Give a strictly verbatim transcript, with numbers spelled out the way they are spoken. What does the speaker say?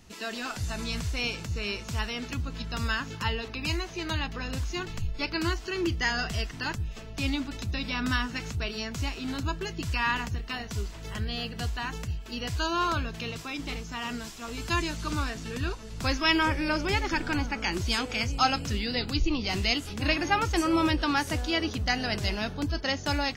También se, se, se adentre un poquito más a lo que viene siendo la producción, ya que nuestro invitado Héctor tiene un poquito ya más de experiencia y nos va a platicar acerca de sus anécdotas y de todo lo que le puede interesar a nuestro auditorio. ¿Cómo ves, Lulu? Pues bueno, los voy a dejar con esta canción que es All Up To You de Wisin y Yandel, y regresamos en un momento más aquí a Digital noventa y nueve punto tres, solo